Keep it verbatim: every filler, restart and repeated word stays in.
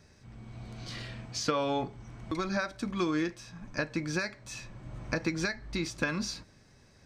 So we will have to glue it at exact at exact distance